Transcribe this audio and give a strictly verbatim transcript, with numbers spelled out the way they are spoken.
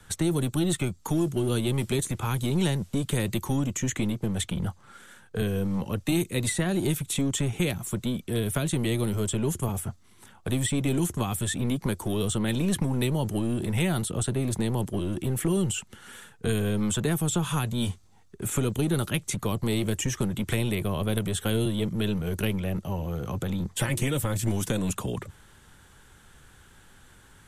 Sted, hvor de britiske kodebrydere hjemme i Bletchley Park i England, de kan dekode de tyske Enigma-maskiner. Øhm, og det er de særlig effektive til her, fordi øh, faldskærmsjægerne hører til Luftwaffe. Og det vil sige, at det er Luftwaffes Enigma-koder, som er en lille smule nemmere at bryde end hærens, og særdeles nemmere at bryde end flådens. Øhm, så derfor så har de følger briterne rigtig godt med i, hvad tyskerne de planlægger, og hvad der bliver skrevet hjem mellem øh, Grækenland og, og Berlin. Så han kender faktisk modstanderens kort?